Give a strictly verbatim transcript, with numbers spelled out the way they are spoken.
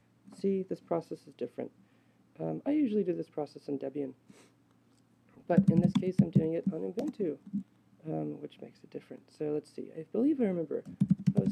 See, this process is different. Um, I usually do this process in Debian, but in this case I'm doing it on Ubuntu, um, which makes it different. So let's see, I believe I remember